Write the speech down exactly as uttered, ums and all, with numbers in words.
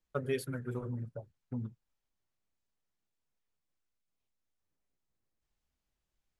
सब देश में विरोध मिलता है। हम्म।